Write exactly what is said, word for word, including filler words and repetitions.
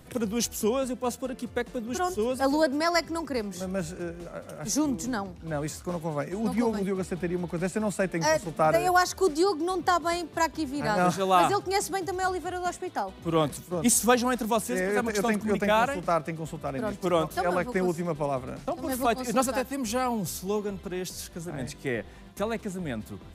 Para duas pessoas, eu posso pôr aqui pack para duas Pronto, pessoas. A lua de mel é que não queremos. Mas, mas uh, Juntos, que... não. Não, isto não convém. O, não Diogo, convém. o Diogo aceitaria uma coisa desta, eu não sei, tenho que uh, consultar. Eu acho que o Diogo não está bem para aqui virado. Ah, mas ele conhece bem também a Oliveira do Hospital. Pronto. Pronto. Isso vejam entre vocês, é, é uma questão eu tenho, de comunicarem. Eu tenho que consultar, tenho que consultar. Pronto. Pronto. Então, ela é que tem a última palavra. Então, perfeito. Nós até temos já um slogan para estes casamentos, Ai. que é telecasamento.